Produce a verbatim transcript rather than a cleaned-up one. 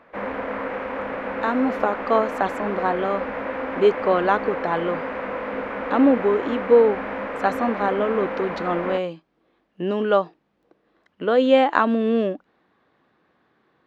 Amu fako sasondralo beko lakotalo. Amu bo ibo sasondralo loto dranloe nulo. Loye amu